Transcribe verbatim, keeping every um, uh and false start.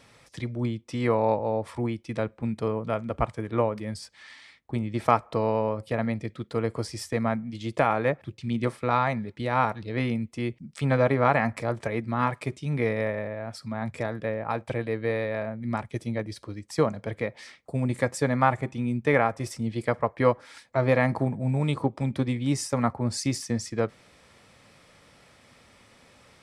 distribuiti o, o fruiti dal punto, da, da parte dell'audience. Quindi di fatto chiaramente tutto l'ecosistema digitale, tutti i media offline, le P R, gli eventi, fino ad arrivare anche al trade marketing e insomma anche alle altre leve di marketing a disposizione, perché comunicazione e marketing integrati significa proprio avere anche un, un unico punto di vista, una consistency dal